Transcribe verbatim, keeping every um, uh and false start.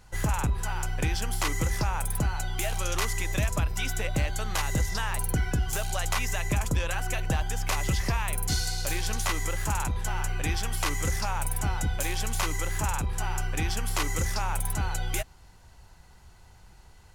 Хард, режим супер хард. Первый русский трэп-артисты, это надо знать. Заплати за каждый раз, когда ты скажешь хайп. Режим супер хард, режим супер хард, режим супер хард, режим супер хард.